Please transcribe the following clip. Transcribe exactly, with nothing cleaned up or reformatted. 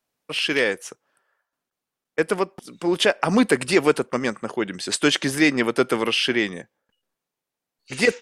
расширяется. Это вот получается... А мы-то где в этот момент находимся с точки зрения вот этого расширения? Где